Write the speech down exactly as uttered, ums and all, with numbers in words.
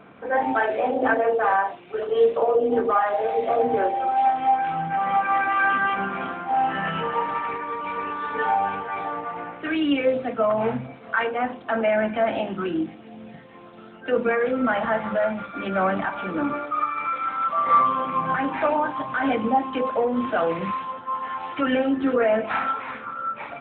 Just like any other fast, would lead only to violence and guilt. Three years ago, I left America and Greece to bury my husband, Ninoy Aquino. I thought I had left it also to lay to rest